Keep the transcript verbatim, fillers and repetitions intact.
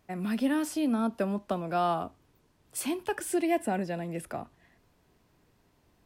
紛らわしいなって思ったのが、洗濯するやつあるじゃないですか。